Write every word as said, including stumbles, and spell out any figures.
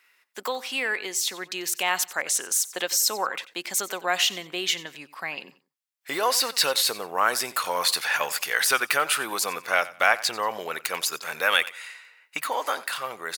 The goal here is to reduce gas prices that have soared because of the Russian invasion of Ukraine. He also touched on the rising cost of healthcare, said the country was on the path back to normal when it comes to the pandemic. He called on Congress